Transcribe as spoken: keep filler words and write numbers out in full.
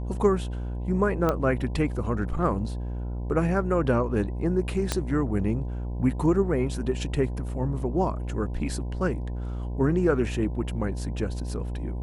Of course, you might not like to take the hundred pounds, but I have no doubt that in the case of your winning, we could arrange that it should take the form of a watch or a piece of plate, or any other shape which might suggest itself to you.